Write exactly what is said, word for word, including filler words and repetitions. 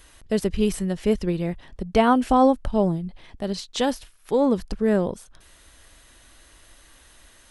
There's a piece in the Fifth Reader, The Downfall of Poland, that is just full of thrills.